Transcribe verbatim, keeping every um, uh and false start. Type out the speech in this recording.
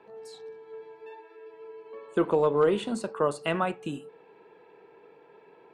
through collaborations across M I T,